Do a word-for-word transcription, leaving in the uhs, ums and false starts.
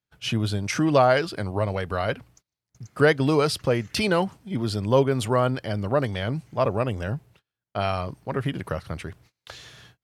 She was in True Lies and Runaway Bride. Greg Lewis played Tino. He was in Logan's Run and The Running Man. A lot of running there. Uh, wonder if he did cross country.